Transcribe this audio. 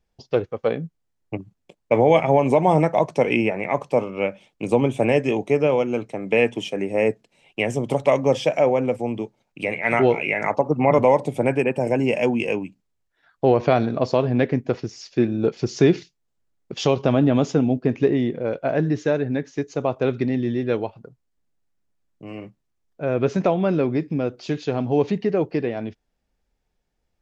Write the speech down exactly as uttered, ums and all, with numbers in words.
مختلفه، فاهم؟ مم. طب هو هو نظامها هناك اكتر ايه يعني؟ اكتر نظام الفنادق وكده ولا الكامبات والشاليهات؟ يعني مثلا بتروح تأجر شقة ولا فندق؟ يعني انا هو يعني اعتقد مرة دورت في فنادق لقيتها غالية قوي قوي. هو فعلا الاسعار هناك، انت في الس- في ال- في الصيف، في شهر تمانية مثلا ممكن تلاقي آه، اقل سعر هناك ستة سبعة آلاف جنيه لليله واحده. امم. آه، بس انت عموما لو جيت ما تشيلش هم، هو في كده وكده يعني.